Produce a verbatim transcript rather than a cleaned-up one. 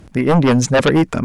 The Indians never eat them.